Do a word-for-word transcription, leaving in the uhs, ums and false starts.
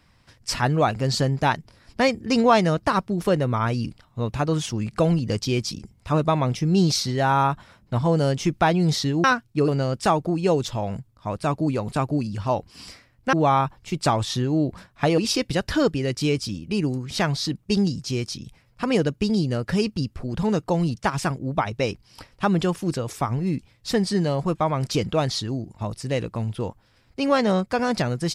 产卵跟生蛋。那另外呢，大部分的蚂蚁哦，它都是属于工蚁的阶级，它会帮忙去觅食啊，然后呢去搬运食物啊，有呢照顾幼虫，好照顾蛹，照顾蚁后，那啊去找食物，还有一些比较特别的阶级，例如像是兵蚁阶级，他们有的兵蚁呢可以比普通的工蚁大上五百倍，他们就负责防御，甚至呢会帮忙剪断食物好之类的工作。另外呢，刚刚讲的这些